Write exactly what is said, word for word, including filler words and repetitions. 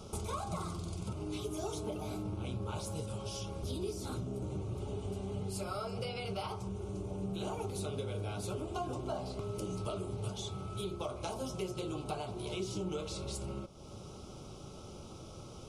¡Carla! Hay dos, ¿verdad? Hay más de dos. ¿Quiénes son? ¿Son de verdad? Claro que son de verdad. Son umpalumpas. ¿Umpalumpas? Importados desde Lumpalandia. Eso no existe.